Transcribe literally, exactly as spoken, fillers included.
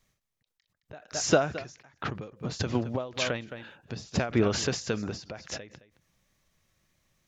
That circus acrobat must have a well-trained vestibular system, the spectator.